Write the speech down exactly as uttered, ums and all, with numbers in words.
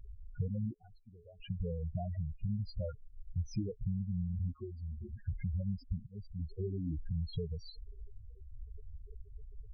So let me ask you to watch your day down here from the start and see what kind of a man he grows into after having spent most of his early youth in the service.